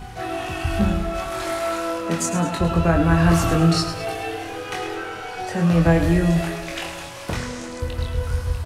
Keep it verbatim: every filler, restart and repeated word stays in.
Let's not talk about my husband. Tell me about you.